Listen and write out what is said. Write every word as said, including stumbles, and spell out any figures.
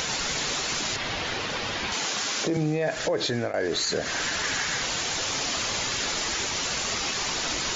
Ты мне очень нравишься.